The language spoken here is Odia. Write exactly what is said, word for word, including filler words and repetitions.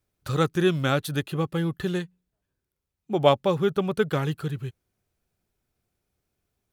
ଅଧ ରାତିରେ ମ୍ୟାଚ୍ ଦେଖିବା ପାଇଁ ଉଠିଲେ, ମୋ ବାପା ହୁଏତ ମତେ ଗାଳି କରିବେ ।